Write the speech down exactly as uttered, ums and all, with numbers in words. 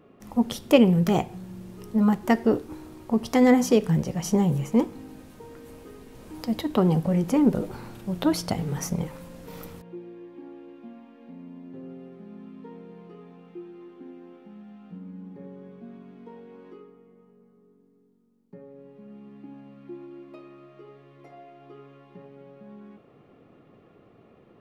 こう切ってるので全くこう汚らしい感じがしないんですね。じゃあちょっとねこれ全部落としちゃいますね。